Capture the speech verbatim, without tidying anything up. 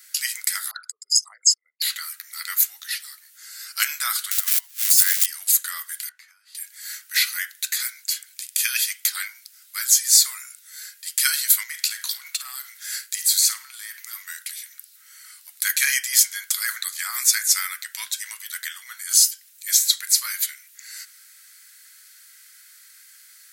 menschlichen Charakter des Einzelnen stärken, hat er vorgeschlagen. Andacht und Erbauung seien die Aufgabe der Kirche, beschreibt Kant. Die Kirche kann, weil sie soll. Die Kirche vermittle Grundlagen, die Zusammenleben ermöglichen. Ob der Kirche dies in den dreihundert Jahren seit seiner Geburt immer wieder gelungen ist, ist zu bezweifeln.